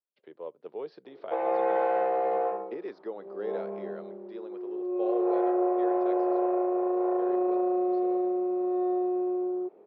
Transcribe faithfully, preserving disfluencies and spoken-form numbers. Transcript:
people up. The voice of DeFi, how's it going? It is going great out here. I'm dealing with a little fall weather here in Texas.